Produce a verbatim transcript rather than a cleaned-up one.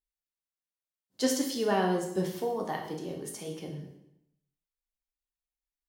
Just a few hours before that video was taken,